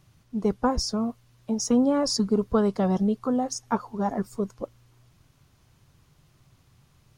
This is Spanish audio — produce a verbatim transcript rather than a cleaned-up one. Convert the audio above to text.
De paso, enseña a su grupo de cavernícolas a jugar al fútbol.